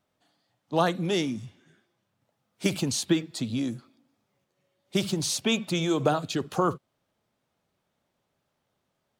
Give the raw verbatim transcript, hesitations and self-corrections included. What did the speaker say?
like me, he can speak to you. He can speak to you about your purpose.